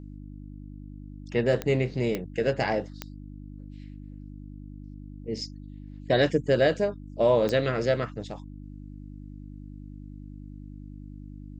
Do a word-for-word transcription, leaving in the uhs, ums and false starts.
كده اتنين اتنين، كده تعادل. بس تلاتة تلاتة، اه زي ما زي ما احنا، صح.